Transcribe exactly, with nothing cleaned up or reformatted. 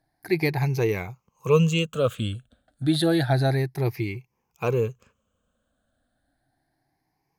cricket हानजाया Ranji trophy, Vijay Hazare trophy आरो